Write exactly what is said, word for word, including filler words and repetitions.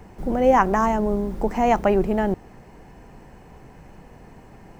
กูไม่ได้อยากได้อะมึงกูแค่อยากไปอยู่ที่นั่น